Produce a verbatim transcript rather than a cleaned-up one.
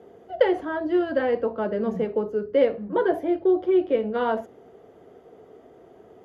にだいさんじゅうだいとかでの整骨ってまだ成功経験が